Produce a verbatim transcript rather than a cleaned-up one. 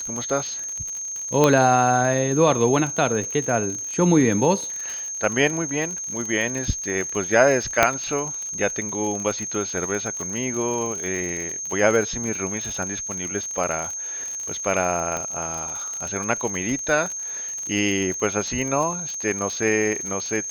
¿Cómo estás? Hola Eduardo, buenas tardes, ¿qué tal? Yo muy bien, ¿vos? También muy bien, muy bien. Este, pues ya descanso, ya tengo un vasito de cerveza conmigo. Eh, voy a ver si mis roomies están disponibles para, pues para ah, hacer una comidita. Y pues así, ¿no? Este, no sé, no sé